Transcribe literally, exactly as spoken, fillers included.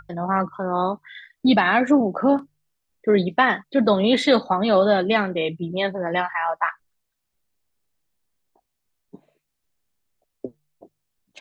的话，可能一百二十五克，就是一半，就等于是黄油的量得比面粉的量还要大。